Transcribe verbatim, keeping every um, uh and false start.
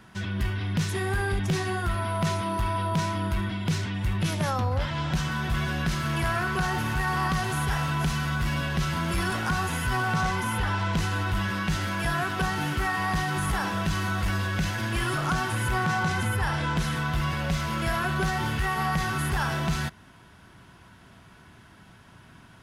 to do. You know, your boyfriend sucks. You also suck. Your boyfriend sucks. You also suck. Your boyfriend sucks.